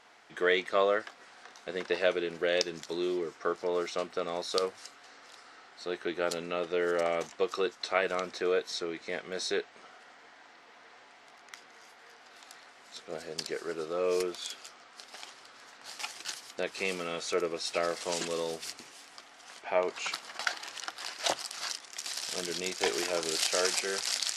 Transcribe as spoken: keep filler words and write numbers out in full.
gray color. I think they have it in red and blue or purple or something also. So like we got another uh, booklet tied onto it so we can't miss it. Let's go ahead and get rid of those. That came in a sort of a styrofoam little pouch. Underneath it we have the charger.